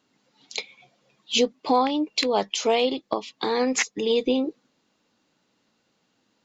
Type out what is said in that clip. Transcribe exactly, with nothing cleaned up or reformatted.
You point to a trail of ants leading